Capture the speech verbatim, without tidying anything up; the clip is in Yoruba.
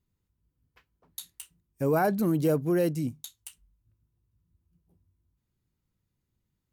Ẹ̀wà dùn jẹ búrẹ́dì.